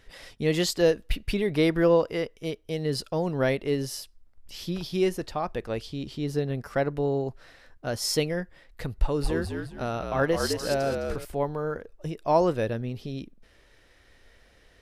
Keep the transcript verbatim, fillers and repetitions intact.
You know, just uh, P Peter Gabriel I I in his own right is he he is a topic. Like he he is an incredible uh, singer, composer, uh, artist, artist uh, uh, performer, he, all of it. I mean, he